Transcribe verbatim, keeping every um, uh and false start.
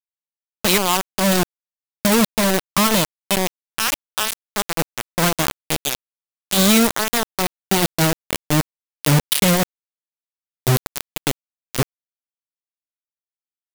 you know, and those who are on it, and I, I for that reason. You are the one who don't change.